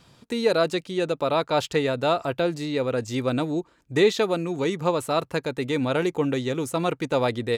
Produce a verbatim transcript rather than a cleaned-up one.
ಭಾರತೀಯ ರಾಜಕೀಯದ ಪರಾಕಾಷ್ಠೆಯಾದ ಅಟಲ್ಜೀಯವರ ಜೀವನವು ದೇಶವನ್ನು ವೈಭವ ಸಾರ್ಥಕತೆಗೆ ಮರಳಿ ಕೊಂಡೊಯ್ಯಲು ಸಮರ್ಪಿತವಾಗಿದೆ.